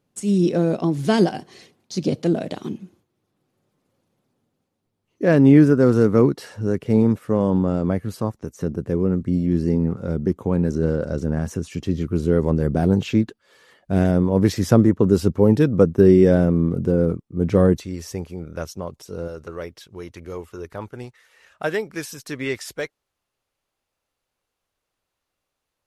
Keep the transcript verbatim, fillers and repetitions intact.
C E O of Vela to get the lowdown. Yeah, news that there was a vote that came from uh, Microsoft that said that they wouldn't be using uh, Bitcoin as a as an asset strategic reserve on their balance sheet. Um, obviously, some people disappointed, but the um, the majority is thinking that that's not uh, the right way to go for the company. I think this is to be expected.